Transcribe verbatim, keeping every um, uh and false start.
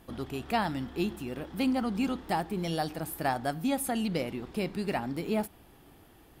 in modo che i camion e i tir vengano dirottati nell'altra strada, via San Liberio, che è più grande e ha